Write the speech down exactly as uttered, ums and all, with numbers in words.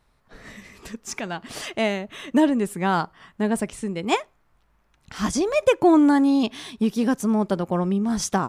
どっちかな、えー、なるんですが、長崎住んでね、初めてこんなに雪が積もったところ見ました。